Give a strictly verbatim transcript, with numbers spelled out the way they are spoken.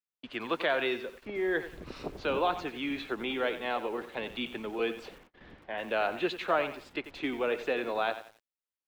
you can look out is up here. So lots of views for me right now, but we're kind of deep in the woods. And uh, I'm just trying to stick to what I said in the last